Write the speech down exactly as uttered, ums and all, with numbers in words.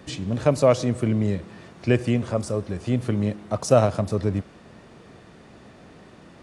من خمسة وعشرين بالمئة ثلاثين خمسة وثلاثين بالمئة أقصاها خمسة وثلاثين